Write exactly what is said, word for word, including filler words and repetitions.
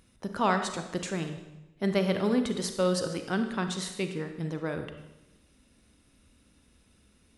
The car struck the train, and they had only to dispose of the unconscious figure in the road.